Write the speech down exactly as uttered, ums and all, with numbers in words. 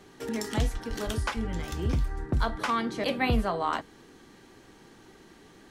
Here's my cute little student I D. A poncho. It rains a lot.